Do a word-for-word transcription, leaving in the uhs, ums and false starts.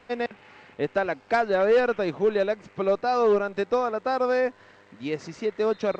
Está la calle abierta y Julia la ha explotado durante toda la tarde. diecisiete ocho